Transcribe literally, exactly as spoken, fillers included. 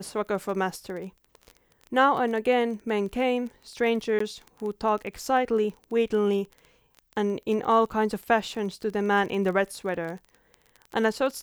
struggle for mastery. Now and again men came, strangers, who talked excitedly, wheedlingly, and in all kinds of fashions to the man in the red sweater, and at such